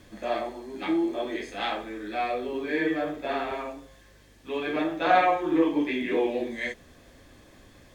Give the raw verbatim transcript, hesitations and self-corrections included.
La mesa lo levantamos, lo levantamos, lo cotillón.